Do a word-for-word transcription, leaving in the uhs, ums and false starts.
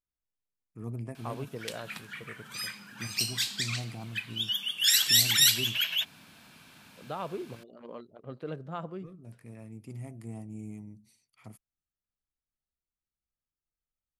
الراجل ده جدع. عبيط اللي قاعد بيشتري ريد ده. بس بص في نهاية عامل فيه ايه؟ في نهاية بهدله. ده عبيط، ما انا أنا قل- أنا قلت لك ده عبيط. بقول لك يعني تين هاج يعني حرف.